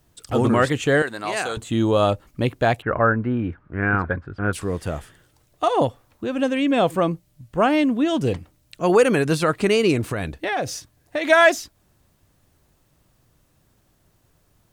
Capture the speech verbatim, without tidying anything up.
of owners. The market share, and then also yeah. to uh, make back your R and D yeah, expenses. That's real tough. Oh, we have another email from Brian Wielden. Oh, wait a minute. This is our Canadian friend. Yes. Hey, guys.